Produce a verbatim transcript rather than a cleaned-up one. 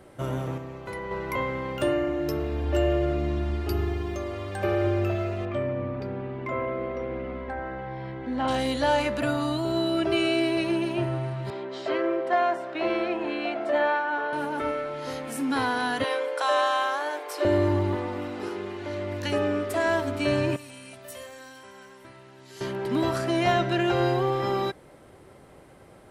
Lai lai bruni shinta spita zmaren qatu qinta gdita tmukh ya bruni